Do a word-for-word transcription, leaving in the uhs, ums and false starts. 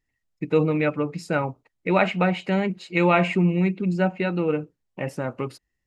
se tornou minha profissão. Eu acho bastante, eu acho muito desafiadora essa profissão.